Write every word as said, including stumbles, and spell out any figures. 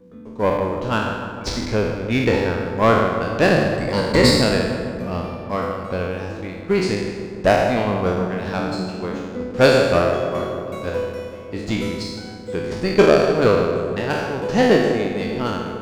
go over time. It's because we need to have margin of benefit. The undiscounted uh, margin of benefit has to be increasing. That's the only way we're going to have a situation where the present value margin of benefit is decreasing. So if you think about the natural tendency in the economy,